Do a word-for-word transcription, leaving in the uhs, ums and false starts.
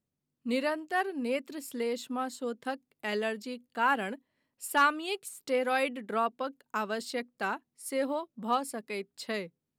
निरन्तर नेत्रश्लेष्माशोथक एलर्जीक कारण सामयिक स्टेरॉयड ड्रॉपक आवश्यकता सेहो भऽ सकैत छै।